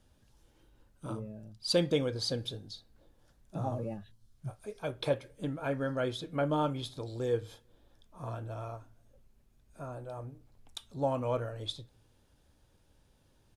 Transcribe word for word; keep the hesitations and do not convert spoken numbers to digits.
Um, yeah. Same thing with The Simpsons. Oh um, yeah. I, I catch. I remember I used to. My mom used to live on uh, on um, Law and Order, and I used to